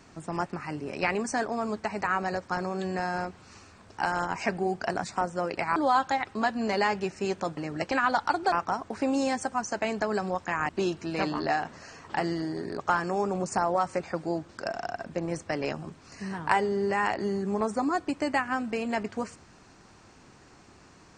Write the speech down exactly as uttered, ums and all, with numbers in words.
منظمات محلية. يعني مثلا الأمم المتحدة عملت قانون حقوق الأشخاص ذوي الإعاقة. الواقع ما بنلاقي فيه طبلة، ولكن على أرض الواقع وفي مئة وسبعة وسبعين دولة موقعة للقانون ومساواة في الحقوق بالنسبة لهم. نعم. المنظمات بتدعم بأنها بتوفر